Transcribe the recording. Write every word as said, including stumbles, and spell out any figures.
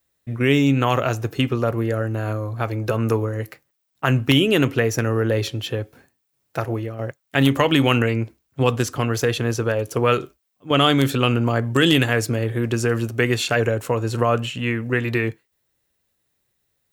agree, not as the people that we are now, having done the work and being in a place in a relationship that we are. And you're probably wondering what this conversation is about. So, well, when I moved to London, my brilliant housemate, who deserves the biggest shout out for this, Rog, you really do.